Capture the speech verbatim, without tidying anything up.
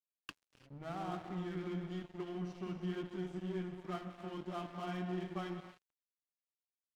Nach ihrem Diplom studierte sie in Frankfurt am Main Evangelium.